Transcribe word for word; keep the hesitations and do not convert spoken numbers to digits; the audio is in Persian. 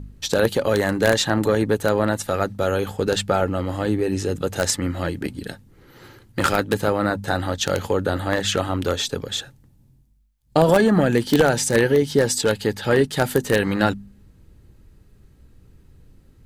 مشترک آیندهش هم گاهی بتواند فقط برای خودش برنامه هایی بریزد و تصمیم هایی بگیرد. میخواهد بتواند تنها چای خوردنهایش را هم داشته باشد. آقای مالکی را از طریق یکی از تراکت های کف ترمینال